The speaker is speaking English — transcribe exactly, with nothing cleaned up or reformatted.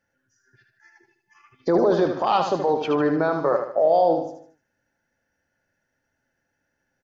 It was impossible to remember all